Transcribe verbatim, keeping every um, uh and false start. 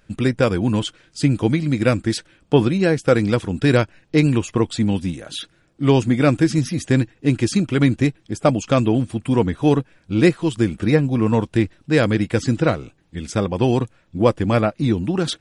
completa de unos cinco mil migrantes podría estar en la frontera en los próximos días. Los migrantes insisten en que simplemente están buscando un futuro mejor lejos del Triángulo Norte de América Central. El Salvador, Guatemala y Honduras